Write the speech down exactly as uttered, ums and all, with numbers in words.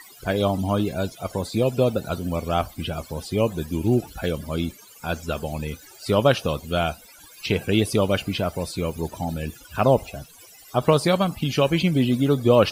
پیام‌هایی از افراسیاب داد، بعد از اون ور رفت پیش افراسیاب به دروغ پیام‌هایی از زبان سیاوش داد و چهره سیاوش پیش افراسیاب رو کامل خراب کرد. افراسیاب هم پیشاپیش این ویژگی رو داشت